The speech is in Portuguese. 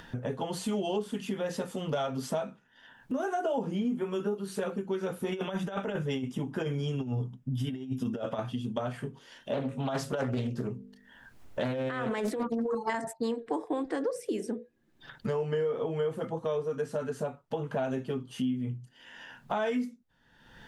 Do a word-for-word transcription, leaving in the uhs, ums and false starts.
É como se o osso tivesse afundado, sabe? Não é nada horrível, meu Deus do céu, que coisa feia, mas dá pra ver que o canino direito da parte de baixo é mais pra dentro. Ah, É, mas o meu é assim por conta do siso. não, o meu, o meu foi por causa dessa, dessa pancada que eu tive. Aí